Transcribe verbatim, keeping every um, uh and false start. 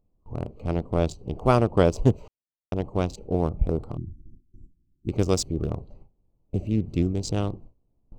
Counter Quest, Encounter Quest, Counter Quest, or Hercon. Because let's be real, if you do miss out,